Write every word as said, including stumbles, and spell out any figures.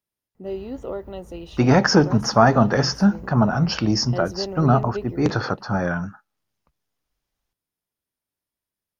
Die gehäckselten Zweige und Äste kann man anschließend als Dünger auf die Beete verteilen.